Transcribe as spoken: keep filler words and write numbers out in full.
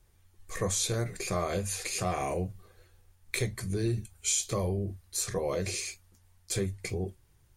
Prosser llaeth llaw, cegddu stow troell, teitl.